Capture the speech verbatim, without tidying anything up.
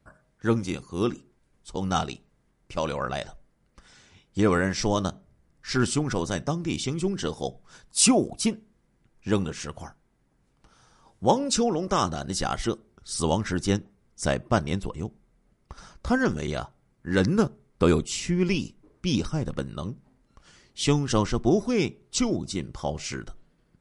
扔进河里，从那里漂流而来的。也有人说呢，是凶手在当地行凶之后就近扔的石块。王秋龙大胆的假设死亡时间在半年左右。他认为啊，人呢都有趋利避害的本能，凶手是不会就近抛尸的。